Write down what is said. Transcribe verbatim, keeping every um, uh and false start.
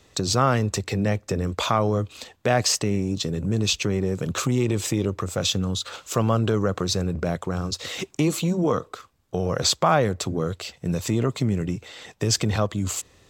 designed to connect and empower backstage and administrative and creative theater professionals from underrepresented backgrounds. If you work or aspire to work in the theater community, this can help you